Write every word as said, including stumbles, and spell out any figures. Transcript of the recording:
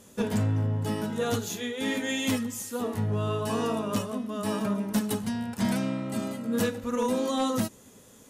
Ja živim sa vama, ne prolazi